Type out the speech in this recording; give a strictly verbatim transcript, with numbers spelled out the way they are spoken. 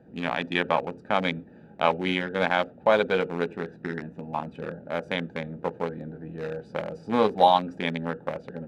you know, idea about what's coming, uh, we are going to have quite a bit of a richer experience in Launcher. Uh, same thing before the end of the year. So some of those long-standing requests are going to